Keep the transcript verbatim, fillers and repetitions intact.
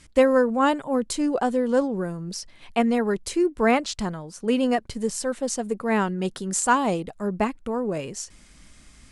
There were one or two other little rooms, and there were two branch tunnels leading up to the surface of the ground, making side or back doorways.